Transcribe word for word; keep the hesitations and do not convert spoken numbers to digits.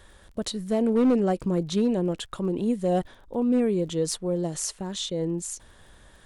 But then women like my Jean are not common either, or marriages were less fashions.